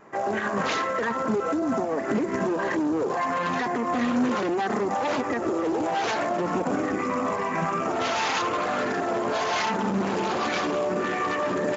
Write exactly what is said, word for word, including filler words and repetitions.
Wow, transmitiendo desde Hanoi, capital de la República Socialista de Vietnam.